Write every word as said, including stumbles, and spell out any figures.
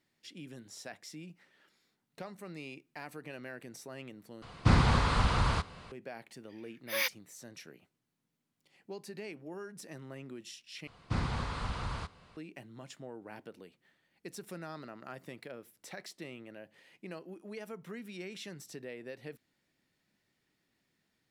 even sexy, come from the African-American slang influence way back to the late nineteenth century. Well, today, words and language change and much more rapidly. It's a phenomenon, I think, of texting and, a, you know, we have abbreviations today that have